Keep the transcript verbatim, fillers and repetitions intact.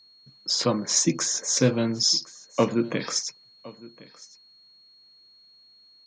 some six sevenths of the text.